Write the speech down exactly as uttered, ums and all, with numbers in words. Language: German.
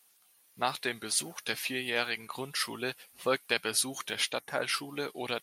Nach dem Besuch der vierjährigen Grundschule folgt der Besuch der Stadtteilschule oder